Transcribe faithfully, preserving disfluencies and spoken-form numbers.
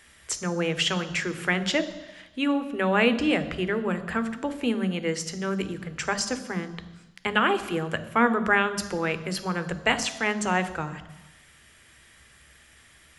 It's no way of showing true friendship. You have no idea, Peter, what a comfortable feeling it is to know that you can trust a friend. And I feel that Farmer Brown's boy is one of the best friends I've got.